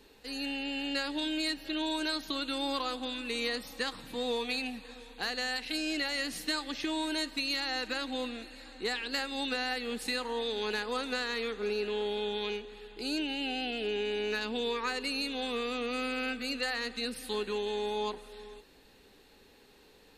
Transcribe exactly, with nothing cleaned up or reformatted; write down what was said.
إنهم يثنون صدورهم ليستخفوا منه ألا حين يستغشون ثيابهم يعلم ما يسرون وما يعلنون إنه عليم بذات الصدور.